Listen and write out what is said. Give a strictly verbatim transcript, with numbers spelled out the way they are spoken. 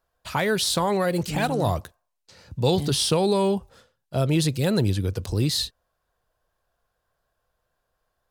entire songwriting catalog, mm. both yeah. the solo uh, music and the music with the Police.